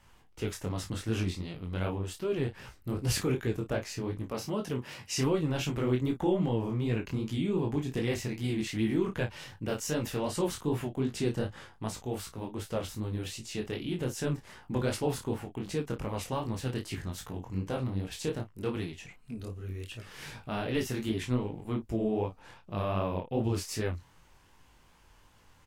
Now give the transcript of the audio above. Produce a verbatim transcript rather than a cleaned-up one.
текстом о смысле жизни в мировой истории. Ну, вот насколько это так, сегодня посмотрим. Сегодня нашим проводником в мир книги Юлова будет Илья Сергеевич Вивюрка, доцент философского факультета Московского государственного университета и доцент богословского факультета православного Свято-Тихоновского гуманитарного университета. Добрый вечер. Добрый вечер. Илья Сергеевич, ну, вы по а, области